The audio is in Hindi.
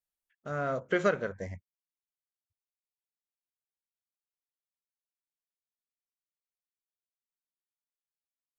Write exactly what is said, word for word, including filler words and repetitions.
अ, प्रेफ़र करते हैं।